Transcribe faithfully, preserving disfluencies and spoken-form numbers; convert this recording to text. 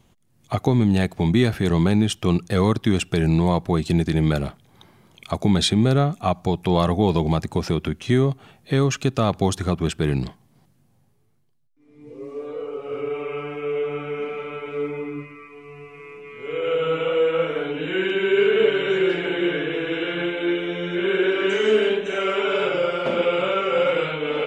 Ακόμη μια εκπομπή αφιερωμένη στον εόρτιο Εσπερινό από εκείνη την ημέρα. Ακούμε σήμερα από το αργό δογματικό Θεοτοκείο έως και τα απόστιχα του Εσπερινού.